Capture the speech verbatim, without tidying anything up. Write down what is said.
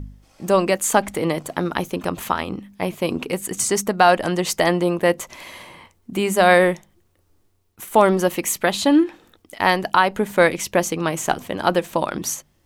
don't get sucked in it. I'm, I think I'm fine. I think it's it's just about understanding that these are forms of expression, and I prefer expressing myself in other forms.